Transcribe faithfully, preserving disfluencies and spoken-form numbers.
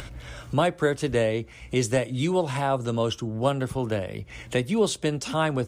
My prayer today is that you will have the most wonderful day, that you will spend time with